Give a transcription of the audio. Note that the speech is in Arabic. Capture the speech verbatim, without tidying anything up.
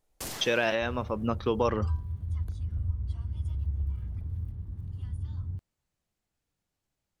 شارع ياما فبناكله بره.